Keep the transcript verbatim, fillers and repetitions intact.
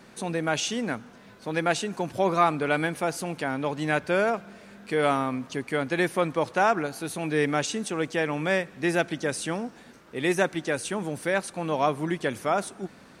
Ce sont des machines, ce sont des machines qu'on programme de la même façon qu'un ordinateur, qu'un, qu'un téléphone portable. Ce sont des machines sur lesquelles on met des applications et les applications vont faire ce qu'on aura voulu qu'elles fassent.